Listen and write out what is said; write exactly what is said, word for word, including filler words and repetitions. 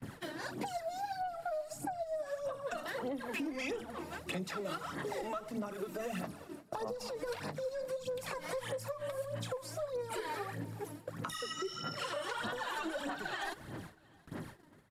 피미? 괜찮아. 엄마한테 말해도 돼. 아저씨가 이름 대신 사탕 선물을 줬어요.